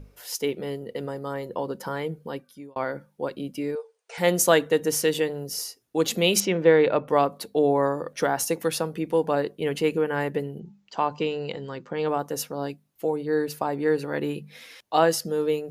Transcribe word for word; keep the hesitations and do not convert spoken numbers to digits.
statement in my mind all the time, like you are what you do. Hence, like the decisions, which may seem very abrupt or drastic for some people, but you know, Jacob and I have been talking and like praying about this for like four years, five years already. Us moving